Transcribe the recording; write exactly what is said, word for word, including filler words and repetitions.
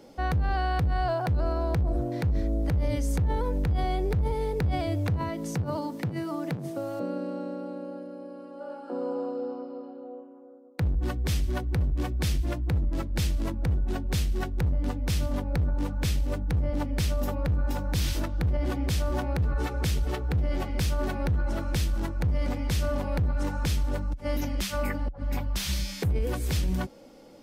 There's something in it that's so beautiful.